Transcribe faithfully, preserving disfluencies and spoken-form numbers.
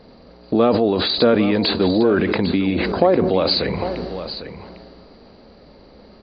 level of study into the Word, it can be quite a blessing.